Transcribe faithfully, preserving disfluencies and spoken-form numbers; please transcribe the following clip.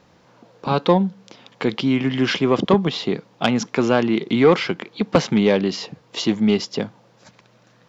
Потом, какие люди шли в автобусе, они сказали «ёршик» и посмеялись все вместе.